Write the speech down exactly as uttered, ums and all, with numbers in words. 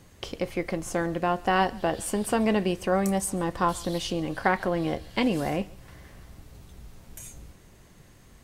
if you're concerned about that, but since I'm going to be throwing this in my pasta machine and crackling it anyway,